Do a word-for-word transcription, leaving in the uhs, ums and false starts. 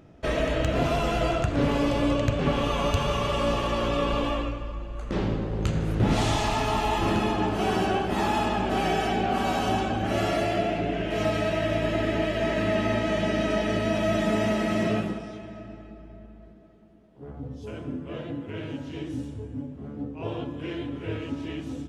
Semper Regis, Ave Regis,